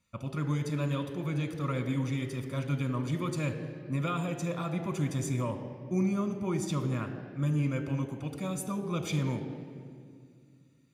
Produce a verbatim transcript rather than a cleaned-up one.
a potrebujete na ne odpovede, ktoré využijete v každodennom živote? Neváhajte a vypočujte si ho. Unión poisťovňa. Meníme ponuku podcastov k lepšiemu.